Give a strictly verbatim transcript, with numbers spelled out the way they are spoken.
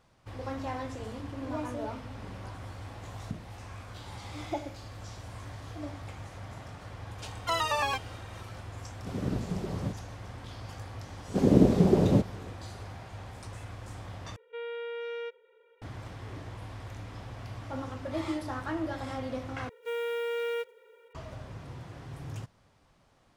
Bukan challenge ini, cuma ya, makan sih. Doang. Kalau makan pedas diusahakan nggak kena lidah tengah.